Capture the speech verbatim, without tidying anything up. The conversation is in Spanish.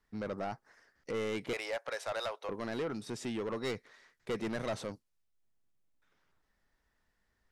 ¿verdad? Eh, quería expresar el autor con el libro. Entonces sí, yo creo que, que tienes razón.